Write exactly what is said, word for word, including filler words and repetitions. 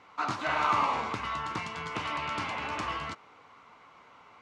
I'm down!